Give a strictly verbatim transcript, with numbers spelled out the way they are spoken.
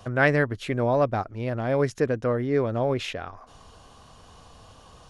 I'm neither, but you know all about me, and I always did adore you and always shall.